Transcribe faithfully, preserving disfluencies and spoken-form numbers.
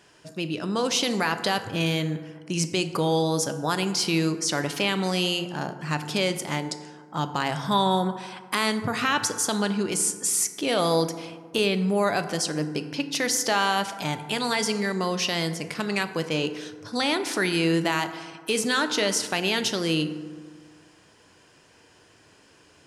maybe emotion wrapped up in these big goals of wanting to start a family, uh, have kids, and uh, buy a home, and perhaps someone who is skilled in more of the sort of big picture stuff and analyzing your emotions and coming up with a plan for you that is not just financially